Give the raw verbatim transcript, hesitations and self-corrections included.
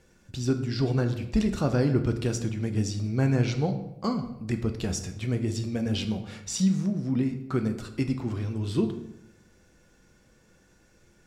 Épisode du journal du télétravail, le podcast du magazine Management, un des podcasts du magazine Management. Si vous voulez connaître et découvrir nos autres